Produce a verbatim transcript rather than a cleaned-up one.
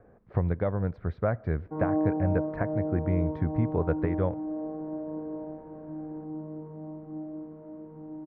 from the government's perspective, that could end up technically being two people that they don't